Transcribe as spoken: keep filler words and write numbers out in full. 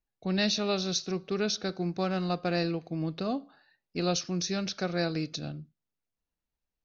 Conéixer les estructures que componen l'aparell locomotor i les funcions que realitzen.